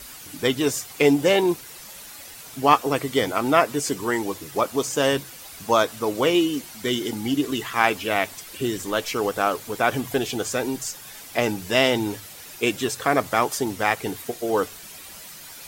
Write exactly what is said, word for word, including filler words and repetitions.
They just, and then, like, again, I'm not disagreeing with what was said, but the way they immediately hijacked his lecture without without him finishing a sentence, and then it just kind of bouncing back and forth